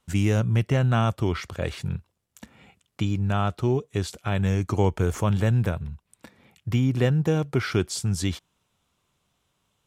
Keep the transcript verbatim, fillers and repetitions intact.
wir mit der NATO sprechen. Die NATO ist eine Gruppe von Ländern. Die Länder beschützen sich